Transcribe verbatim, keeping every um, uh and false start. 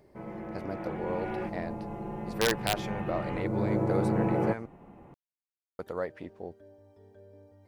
has meant the world, and he's very passionate about enabling those underneath him with the right people.